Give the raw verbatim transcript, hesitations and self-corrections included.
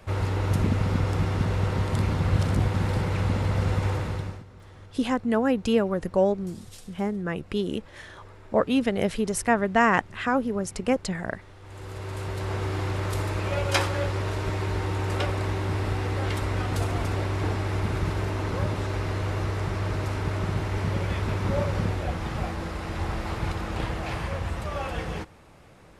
He had no idea where the golden hen might be, or even if he discovered that, how he was to get to her.